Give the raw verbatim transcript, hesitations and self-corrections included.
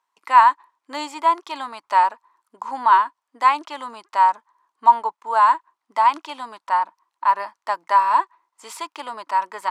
का नैजिदाइन किल'मिटार, घुमआ दाइन किल'मिटार, मंगपुआ दाइन किल'मिटार आरो तकदाहआ जिसे किल'मिटार गोजान।